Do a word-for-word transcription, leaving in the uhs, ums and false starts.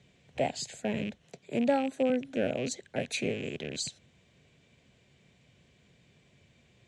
best friend, and all four girls are cheerleaders.